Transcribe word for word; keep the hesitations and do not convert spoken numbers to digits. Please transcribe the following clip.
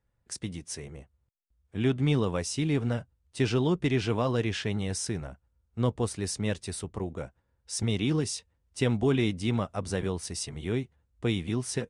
экспедициями. Людмила Васильевна тяжело переживала решение сына, но после смерти супруга смирилась, тем более Дима обзавелся семьей, появился